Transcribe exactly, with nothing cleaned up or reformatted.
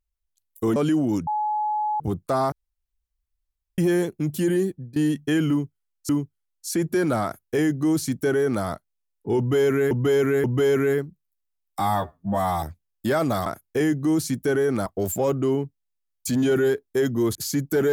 Hollywood pụta ihe nkiri dị elu site na ego sitere na obere obere obere akpa yana ego sitere na ụfọdụ tinyere ego sitere